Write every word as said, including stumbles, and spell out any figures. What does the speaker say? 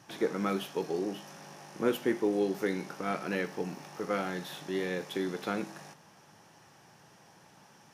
to get the most bubbles. Most people will think that an air pump provides the air to the tank.